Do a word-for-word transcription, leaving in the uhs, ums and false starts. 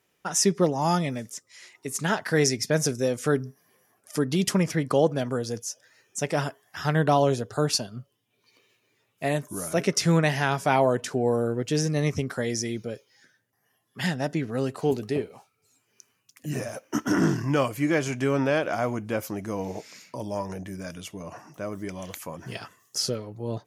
not super long, and it's it's not crazy expensive. The, for for D twenty-three Gold members, it's it's like a hundred dollars a person, and it's right. like a two and a half hour tour, which isn't anything crazy, but man, that'd be really cool to do. Yeah. No, if you guys are doing that, I would definitely go along and do that as well. That would be a lot of fun. Yeah. So we'll